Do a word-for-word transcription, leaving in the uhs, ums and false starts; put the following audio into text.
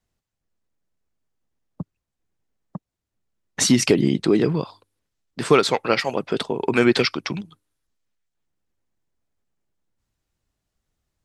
Si escalier, il doit y avoir. Des fois, la, so- la chambre, elle peut être au même étage que tout le monde.